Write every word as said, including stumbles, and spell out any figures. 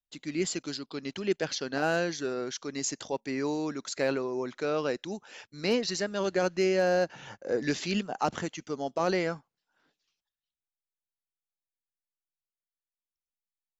particulier, c'est que je connais tous les personnages, euh, je connais C trois P O, Luke Skywalker et tout, mais j'ai jamais regardé euh, euh, le film. Après, tu peux m'en parler, hein.